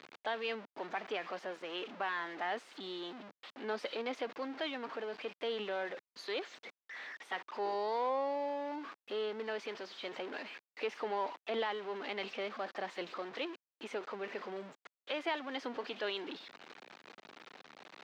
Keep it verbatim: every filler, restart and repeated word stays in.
también compartía cosas de bandas y no sé, en ese punto yo me acuerdo que Taylor Swift sacó eh, mil novecientos ochenta y nueve, que es como el álbum en el que dejó atrás el country y se convirtió como un... Ese álbum es un poquito indie.